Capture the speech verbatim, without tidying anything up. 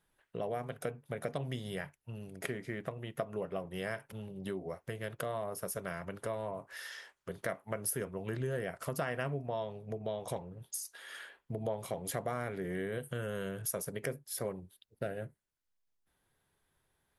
เราว่ามันก็มันก็ต้องมีอ่ะอืมคือคือต้องมีตำรวจเหล่านี้อืมอยู่อ่ะไม่งั้นก็ศาสนามันก็เหมือนกับมันเสื่อมลงเรื่อยๆอ่ะเข้าใจนะมุมมองมุมมองของมุมมองของชาวบ้านหรือเออศาสนิกชนเข้าใจนะ